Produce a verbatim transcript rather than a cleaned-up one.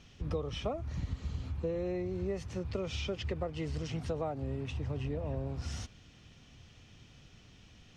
gorsza. Jest troszeczkę bardziej zróżnicowany, jeśli chodzi o